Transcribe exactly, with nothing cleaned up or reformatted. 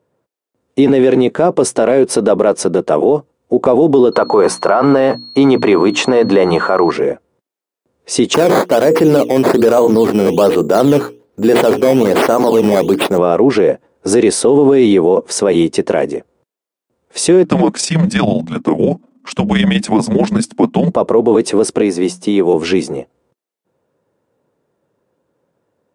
И наверняка постараются добраться до того, у кого было такое странное и непривычное для них оружие. Сейчас старательно он собирал нужную базу данных для создания самого необычного оружия, зарисовывая его в своей тетради. Все это Максим делал для того, чтобы иметь возможность потом попробовать воспроизвести его в жизни.